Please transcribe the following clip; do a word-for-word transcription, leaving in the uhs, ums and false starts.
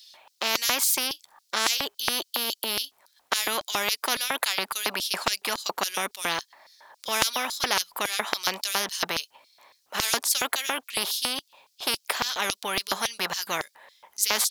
N I C, I E ই ই আৰু অৰেকলৰ কাৰিকৰী বিশেষজ্ঞসকলৰ পৰা পৰামৰ্শ লাভ কৰাৰ সমান্তৰালভাৱে ভাৰত চৰকাৰৰ কৃষি, শিক্ষা আৰু পৰিবহণ বিভাগৰ জ্যেষ্ঠ